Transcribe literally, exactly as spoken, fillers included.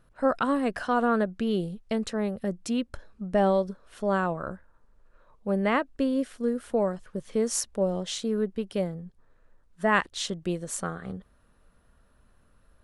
Her eye caught on a bee entering a deep-belled flower. When that bee flew forth with his spoil, she would begin. That should be the sign.